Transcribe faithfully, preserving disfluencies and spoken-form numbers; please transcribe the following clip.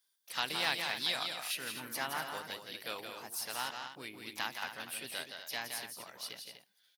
卡利亚凯伊尔是孟加拉国的一个乌帕齐拉，位于达卡专区的加济布尔县。